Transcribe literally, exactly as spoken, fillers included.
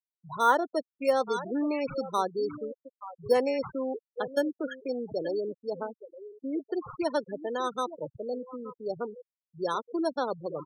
भारतस्य विभिन्नेषु भागेषु जनेषु असन्तुष्टिं जनयन्त्यः कीदृश्यः घटनाः प्रचलन्ति इति अहं व्याकुलः अभवम्।